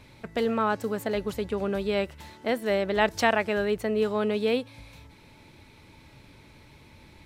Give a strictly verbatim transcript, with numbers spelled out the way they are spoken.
Pelma batzuk bezala ikusten ditugun horiek, ez, belar txarrak edo deitzen digun horiei,